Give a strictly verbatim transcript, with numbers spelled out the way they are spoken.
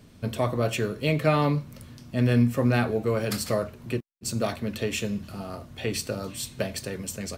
and talk about your income, and then from that we'll go ahead and start getting some documentation, uh, pay stubs, bank statements, things like that.